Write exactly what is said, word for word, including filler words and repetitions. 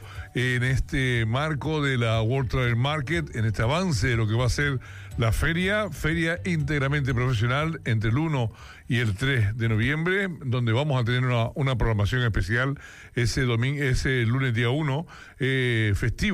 en este marco de la World Travel Market, en este avance de lo que va a ser la feria, feria íntegramente profesional entre el uno y el tres de noviembre, donde vamos a tener una, una programación especial ese domingo, ese lunes día uno, eh, festivo.